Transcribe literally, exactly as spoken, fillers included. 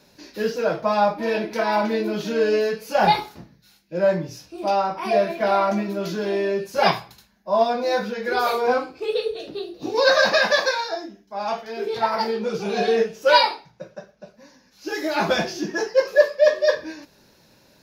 Jeszcze raz. Papier, kamień, nożyce. Remis. Papier, kamień, nożyce. O nie, przegrałem. Papier, kamień, nożyce. Przegrałeś.